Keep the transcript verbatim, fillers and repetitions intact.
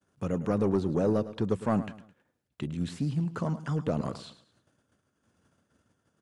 but our brother was well up to the front. Did you see him come out on us?"